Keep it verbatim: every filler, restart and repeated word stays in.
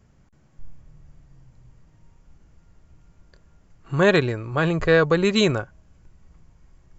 marilyn маленькая балерина